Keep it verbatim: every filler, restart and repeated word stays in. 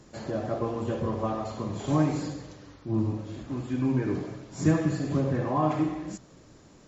que acabamos de aprovar as comissões, o título de número cento e cinquenta e nove,